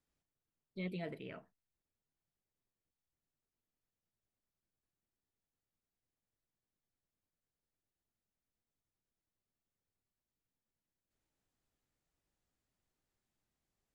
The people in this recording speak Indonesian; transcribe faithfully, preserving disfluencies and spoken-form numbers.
Dia tinggal di Riau.